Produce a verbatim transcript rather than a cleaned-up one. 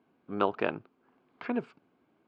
Milken kind of